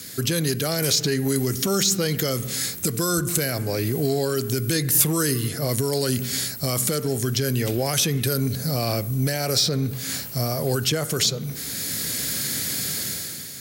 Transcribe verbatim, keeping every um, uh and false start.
Virginia dynasty, we would first think of the Byrd family or the big three of early uh, federal Virginia, Washington, uh, Madison, uh, or Jefferson.